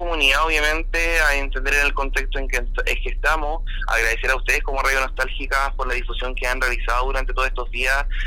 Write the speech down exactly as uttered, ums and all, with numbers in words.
comunidad, obviamente, a entender el contexto en que, es que estamos, agradecer a ustedes como Radio Nostálgica por la difusión que han realizado durante todos estos días